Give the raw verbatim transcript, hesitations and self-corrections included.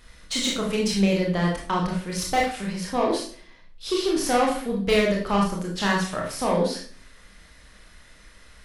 Chichikov intimated that, out of respect for his host, he himself would bear the cost of the transfer of souls,